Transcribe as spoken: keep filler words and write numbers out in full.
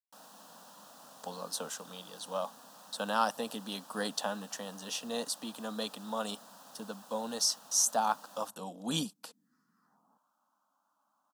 on social media as well. So now I think it'd be a great time to transition it. Speaking of making money, to the bonus stock of the week.